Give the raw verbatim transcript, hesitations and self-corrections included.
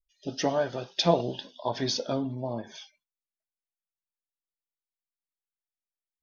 The driver told of his own life.